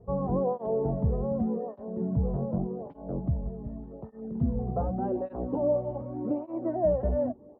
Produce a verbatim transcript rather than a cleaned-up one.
Bangale to mi de